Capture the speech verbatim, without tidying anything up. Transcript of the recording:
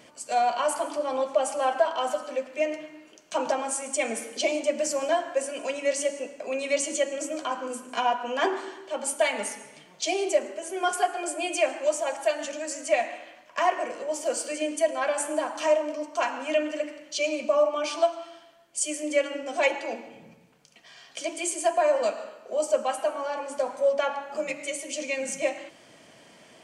Аз қамтылған отбасыларды азық-түлікпен қамтамасыз етеміз. Және де біз оны біздің университетіміздің атынан табыстаймыз. Және де біздің мақсатымыз неде? Осы акцияны жүргізуде әрбір осы студенттердің арасында қайырымдылыққа, мейірімділік және бауырмашылық сезімдерін нығайту. Тілектес Исапайұлы, осы бастамаларымызды қолдап, көмектесіп жүргеніңізге